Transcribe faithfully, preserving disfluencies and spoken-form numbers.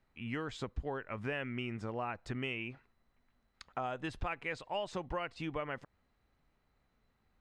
your support of them means a lot to me. Uh, this podcast also brought to you by my friend